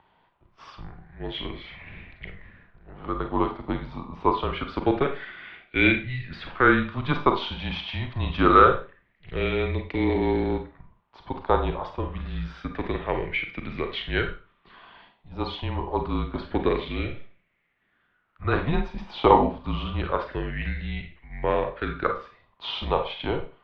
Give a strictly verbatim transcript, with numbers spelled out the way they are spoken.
Może w Wynegórach tylko ich zacząłem się w sobotę. I słuchaj, dwudziesta trzydzieści w niedzielę, no to spotkanie Aston Villa z Tottenhamem się wtedy zacznie. I zaczniemy od gospodarzy. Najwięcej strzałów w drużynie Aston Villa ma El Ghazi, trzynaście.